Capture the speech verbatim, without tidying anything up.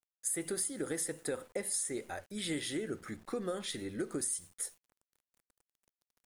C'est aussi le récepteur Fc à IgG le plus commun chez les leucocytes.